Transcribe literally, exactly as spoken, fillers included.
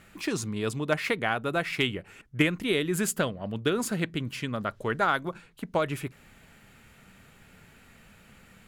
antes mesmo da chegada da cheia. Dentre eles estão a mudança repentina da cor da água, que pode ficar